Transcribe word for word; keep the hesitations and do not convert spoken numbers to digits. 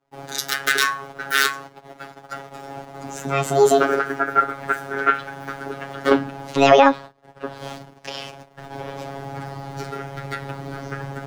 It's nice and easy. There we go.